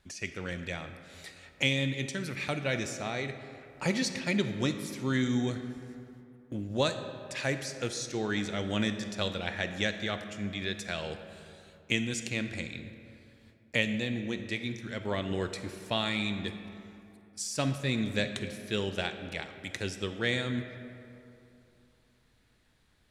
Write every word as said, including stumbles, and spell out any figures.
to take the RAM down. And in terms of how did I decide, I just kind of went through what types of stories I wanted to tell that I had yet the opportunity to tell in this campaign, and then went digging through Eberron lore to find something that could fill that gap, because the RAM